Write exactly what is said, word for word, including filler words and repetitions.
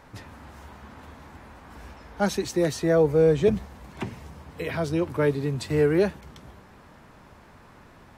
As it's the S E L version, it has the upgraded interior.